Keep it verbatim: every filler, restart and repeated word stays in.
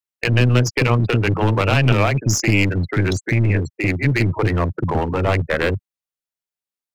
And then let's get on to the gauntlet. I know I can see even through the screen here, Steve, you've been putting off the gauntlet. I get it.